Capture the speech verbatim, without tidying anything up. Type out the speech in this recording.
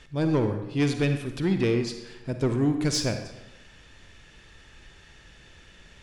My lord, he has been for three days at the Rue Cassette.